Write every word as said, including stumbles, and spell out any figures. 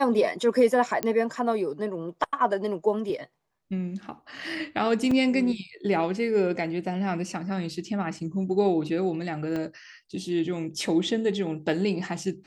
亮点，就可以在海那边看到有那种大的那种光点。嗯，好。然后今天跟你聊这个，感觉咱俩的想象也是天马行空。不过我觉得我们两个的，就是这种求生的这种本领还是